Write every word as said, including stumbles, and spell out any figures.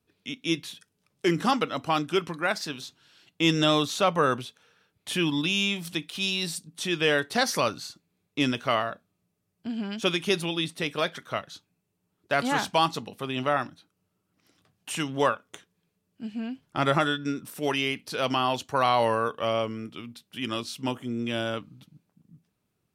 it's incumbent upon good progressives in those suburbs to leave the keys to their Teslas in the car, mm-hmm. so the kids will at least take electric cars. That's yeah. responsible for the environment. To work mm-hmm. at one hundred forty-eight uh, miles per hour, um, you know, smoking uh,